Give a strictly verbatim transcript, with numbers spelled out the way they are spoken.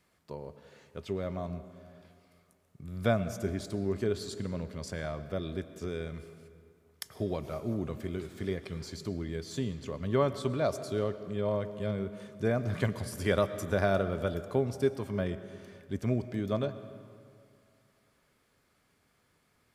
Och jag tror att man vänsterhistoriker så skulle man nog kunna säga väldigt eh, hårda ord om Phil Eklunds historiesyn, tror jag. Men jag är inte så beläst, så jag, jag, jag, det enda jag kan konstatera att det här är väldigt konstigt och för mig lite motbjudande.